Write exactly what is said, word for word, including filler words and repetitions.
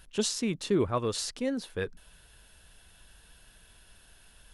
Just see, too, how those skins fit.